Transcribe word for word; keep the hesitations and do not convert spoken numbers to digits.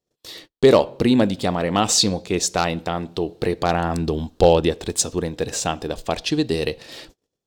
Però prima di chiamare Massimo, che sta intanto preparando un po' di attrezzatura interessante da farci vedere,